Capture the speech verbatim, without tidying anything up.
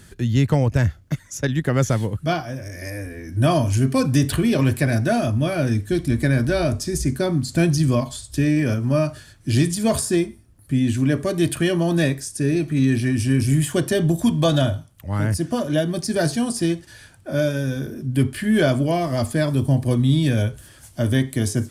Il est content. Salut, comment ça va? Ben, euh, non, je veux pas détruire le Canada. Moi, écoute, le Canada, tu sais, c'est comme, c'est un divorce. Tu sais, euh, moi, j'ai divorcé, puis je voulais pas détruire mon ex, tu sais, puis je, je, je lui souhaitais beaucoup de bonheur. Ouais. C'est pas, la motivation, c'est euh, de plus avoir à faire de compromis euh, avec cette